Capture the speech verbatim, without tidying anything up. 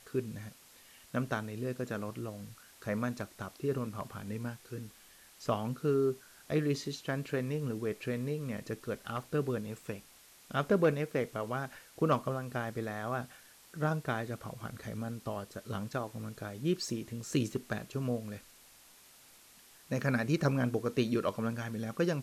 ขึ้นนะฮะน้ำตาลในเลือดก็จะลดลงไขมันจากตับที่ทนเผาผลาญได้มากขึ้นสองคือไอ้ resistance training หรือ weight training เนี่ยจะเกิด after burn effect after burn effect แปลว่าคุณออกกำลังกายไปแล้วอะร่างกายจะเผาผลาญไขมันต่อจากหลังจากออกกำลังกาย ยี่สิบสี่ถึงสี่สิบแปด ชั่วโมงเลยในขณะที่ทำงานปกติหยุดออกกำลังกายไปแล้วก็ยัง